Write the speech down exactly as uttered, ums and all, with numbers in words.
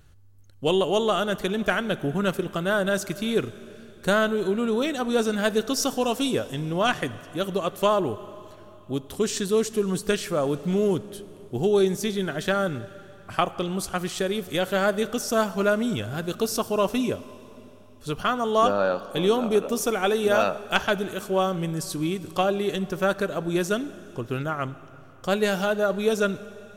والله والله أنا تكلمت عنك وهنا في القناة ناس كتير كانوا يقولوا لي وين أبو يزن هذه قصة خرافية، إن واحد ياخدوا أطفاله وتخش زوجته المستشفى وتموت وهو ينسجن عشان حرق المصحف الشريف. يا أخي هذه قصة هلامية، هذه قصة خرافية. سبحان الله اليوم بيتصل علي أحد الإخوة من السويد قال لي أنت فاكر أبو يزن؟ قلت له نعم. قال لي هذا أبو يزن